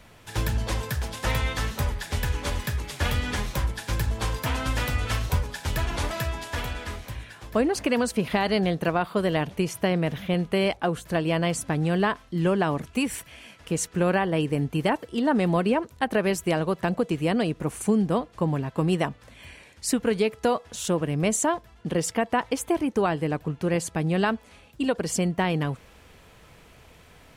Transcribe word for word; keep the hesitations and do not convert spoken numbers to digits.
Hoy nos queremos fijar en el trabajo de la artista emergente australiana-española Lola Ortiz, que explora la identidad y la memoria a través de algo tan cotidiano y profundo como la comida. Su proyecto Sobremesa rescata este ritual de la cultura española y lo presenta en